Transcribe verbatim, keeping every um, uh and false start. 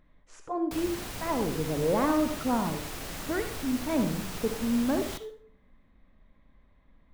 Spondy fell with a loud cry, for it contained the motion